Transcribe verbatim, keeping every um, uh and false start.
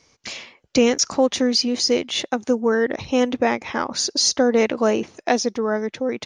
Dance culture's usage of the word "handbag house" started life as a derogatory term.